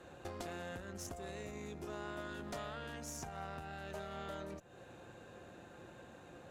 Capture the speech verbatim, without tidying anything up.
and stay by my side.